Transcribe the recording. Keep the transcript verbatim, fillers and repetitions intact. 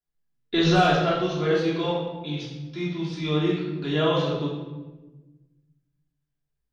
Ez da estatus bereziko instituziorik gehiago sortu.